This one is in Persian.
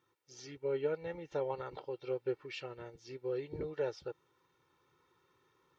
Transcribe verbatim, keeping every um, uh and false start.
زیبایان نمیتوانند خود را بپوشانند. زیبایی نور است و